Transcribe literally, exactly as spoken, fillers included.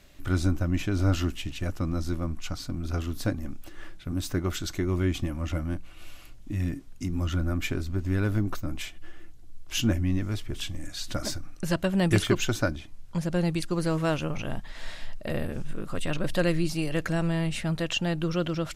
prezentami się zarzucić. Ja to nazywam czasem zarzuceniem, że my z tego wszystkiego wyjść nie możemy i, i może nam się zbyt wiele wymknąć. Przynajmniej niebezpiecznie jest czasem, Zapewne jak biskup... się przesadzi. Zapewne biskup zauważył, że y, chociażby w telewizji reklamy świąteczne dużo, dużo